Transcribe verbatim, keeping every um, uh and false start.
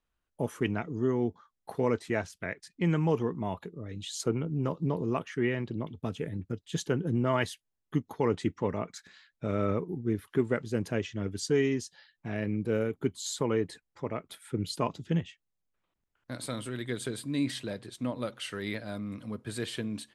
offering that real quality aspect in the moderate market range. So not not, not the luxury end and not the budget end, but just a, a nice, good quality product uh, with good representation overseas and uh, good solid product from start to finish. That sounds really good. So it's niche led, it's not luxury, um, and we're positioned